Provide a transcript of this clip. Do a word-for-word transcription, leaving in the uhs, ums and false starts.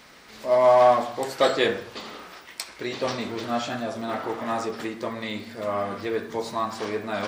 V podstate prítomných uznášania sme, nakoľko nás je prítomných deväť poslancov, jedna je